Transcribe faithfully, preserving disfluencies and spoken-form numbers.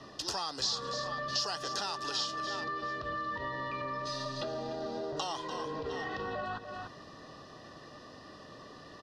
Promise, track accomplished. Uh.